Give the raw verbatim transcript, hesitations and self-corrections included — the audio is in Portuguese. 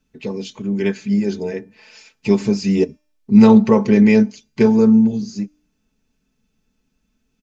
aquelas coreografias, não é? Que ele fazia, não propriamente pela música.